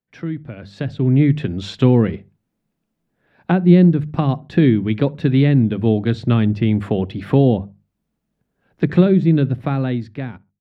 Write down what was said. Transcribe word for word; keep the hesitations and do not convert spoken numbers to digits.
Trooper Cecil Newton's story. At the end of part two, we got to the end of August nineteen forty-four. The closing of the Falaise Gap